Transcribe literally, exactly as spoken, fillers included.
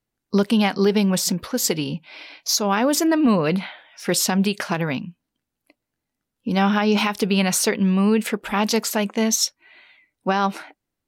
looking at living with simplicity, so I was in the mood for some decluttering. You know how you have to be in a certain mood for projects like this? Well,